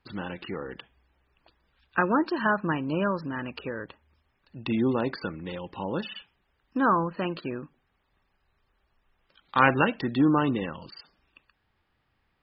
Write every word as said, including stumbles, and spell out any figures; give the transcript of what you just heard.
manicured. I want to have my nails manicured. Do you like some nail polish? No, thank you. I'd like to do my nails.